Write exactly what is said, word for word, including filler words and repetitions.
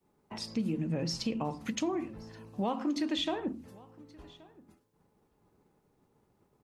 at the University of Pretoria. Welcome to the show.